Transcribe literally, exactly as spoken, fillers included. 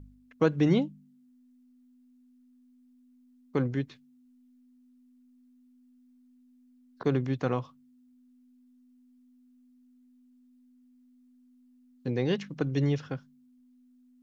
Je peux pas te baigner? C'est quoi le but? C'est quoi le but alors? C'est une dinguerie, tu peux pas te baigner, frère.